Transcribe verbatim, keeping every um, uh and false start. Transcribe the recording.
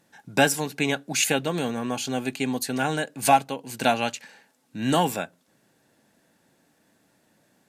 bez wątpienia uświadomią nam nasze nawyki emocjonalne, warto wdrażać nowe.